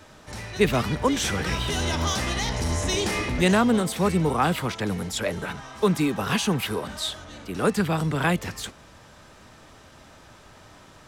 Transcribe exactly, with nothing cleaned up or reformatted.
Wir waren unschuldig. Wir nahmen uns vor, die Moralvorstellungen zu ändern. Und die Überraschung für uns, die Leute waren bereit dazu.